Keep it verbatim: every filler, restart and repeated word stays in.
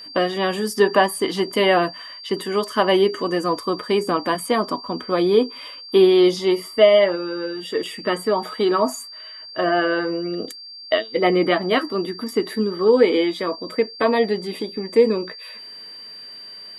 Heu, je viens juste de passer j'étais, heu, j'ai toujours travaillé pour des entreprises dans le passé en tant qu'employée et j'ai fait, heu, je je suis passée en freelance, hem, heu, l'année dernière donc du coup, c'est tout nouveau et j'ai rencontré pas mal de difficultés donc